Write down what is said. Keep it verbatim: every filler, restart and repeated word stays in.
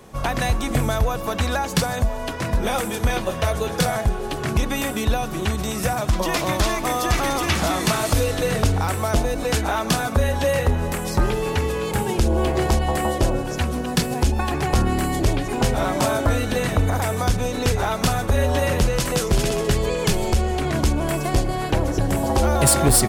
And I give you my word for the last time. Love me, man, but I go try. Giving you the love you deserve. Oh, oh, oh, oh, oh. I'm a belly, I'm a belly, I'm a belly. I'm a belly, I'm a belly, I'm a belly. Exclusive